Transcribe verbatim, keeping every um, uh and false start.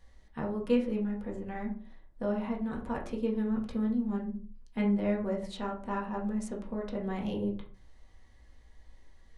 I will give thee my prisoner, though I had not thought to give him up to any one, and therewith shalt thou have my support and my aid.